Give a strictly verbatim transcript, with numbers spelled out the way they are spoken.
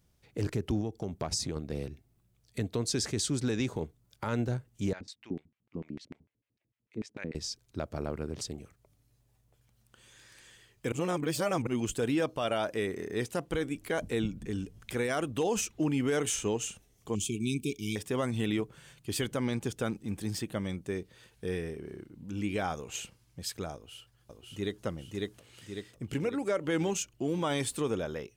el que tuvo compasión de él. Entonces Jesús le dijo, anda y haz tú lo mismo. Esta es la palabra del Señor. Hermano Branham, me gustaría para eh, esta prédica el, el crear dos universos concernientes a este evangelio que ciertamente están intrínsecamente eh, ligados, mezclados, directamente. Direct, direct, en primer direct. lugar, vemos un maestro de la ley.